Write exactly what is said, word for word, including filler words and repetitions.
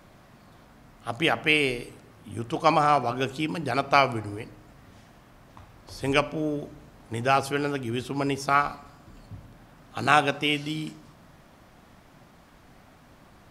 අපි අපේ යුතුයකම හා වගකීම ජනතාව වෙනුවෙන් සිංගප්පූරු නිදහස් වෙළඳ ගිවිසුම නිසා අනාගතයේදී